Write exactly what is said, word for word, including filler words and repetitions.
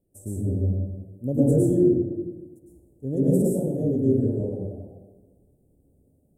Number two, there may be something that we do here.